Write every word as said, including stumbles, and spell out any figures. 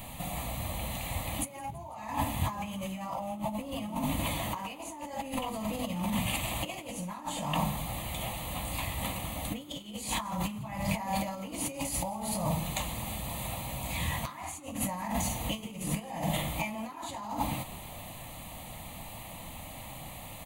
Therefore, having your own opinion against other people's opinion, it is natural. We each have different characteristics also. I think that it is good and natural